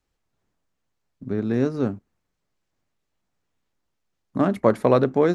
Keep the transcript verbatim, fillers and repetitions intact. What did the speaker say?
Beleza. Não, a gente pode falar depois.